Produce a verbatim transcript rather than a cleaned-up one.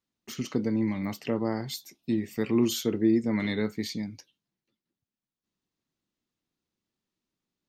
recursos que tenim al nostre abast i fer-los servir de manera eficient.